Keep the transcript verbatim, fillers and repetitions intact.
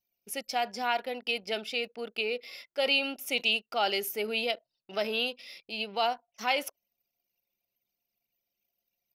शिक्षा झारखंड के जमशेदपुर के करीम सिटी कॉलेज से हुई है। वहीं वह हाई